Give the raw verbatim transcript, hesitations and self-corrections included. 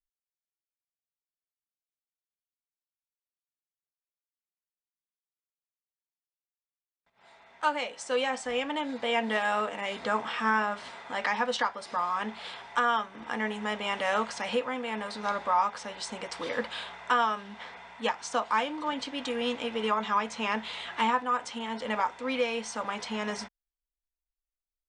Okay, so yes, I am in a bandeau, and I don't have, like, I have a strapless bra on um, underneath my bandeau, because I hate wearing bandeaus without a bra, because I just think it's weird. Um, yeah, so I am going to be doing a video on how I tan. I have not tanned in about three days, so my tan is